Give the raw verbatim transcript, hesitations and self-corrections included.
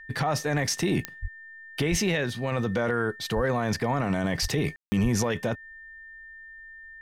it cost N X T. Gacy has one of the better storylines going on N X T. I mean, he's like that.